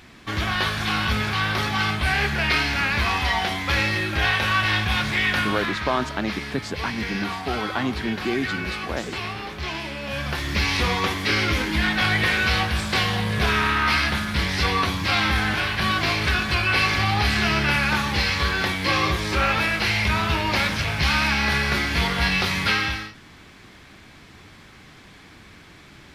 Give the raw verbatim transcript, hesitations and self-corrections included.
The right response, I need to fix it, I need to move forward, I need to engage in this way.